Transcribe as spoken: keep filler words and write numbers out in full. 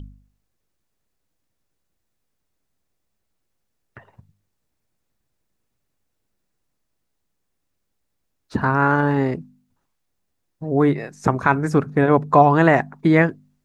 ใช่อุ้ยสำคัญที่สุดคือระบบกรองนี่แหละพี่เอ็ก